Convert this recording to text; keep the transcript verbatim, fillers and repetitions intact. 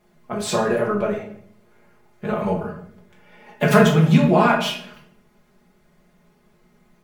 I'm sorry to everybody. You know, I'm over. And friends, when you watch